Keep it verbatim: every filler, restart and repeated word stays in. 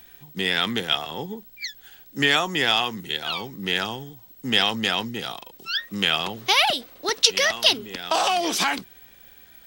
Meow meow. Meow meow meow meow. Meow meow meow. Meow. Hey, what you meow, cooking? Meow. Oh, thank